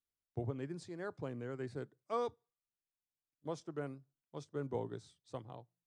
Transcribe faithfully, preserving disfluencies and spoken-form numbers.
But when they didn't see an airplane there, they said, oh, must have been, must have been bogus somehow.